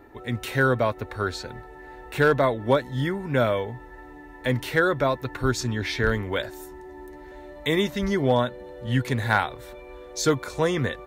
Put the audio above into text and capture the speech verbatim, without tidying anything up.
and care about the person. Care about what you know and care about the person you're sharing with. Anything you want, you can have. So claim it.